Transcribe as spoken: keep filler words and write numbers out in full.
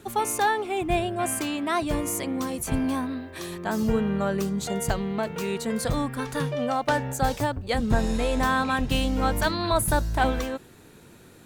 可否想起你我是那樣成為情人，但換來連場沉默如盡，早覺得我不再吸引。問你那晚見我怎麼濕透了。